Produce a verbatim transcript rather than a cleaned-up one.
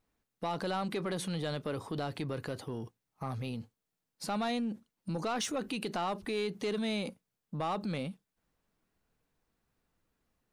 پاک کلام کے پڑھے سنے جانے پر خدا کی برکت ہو، آمین۔ سامعین، مکاشوہ کی کتاب کے تیرہویں باب میں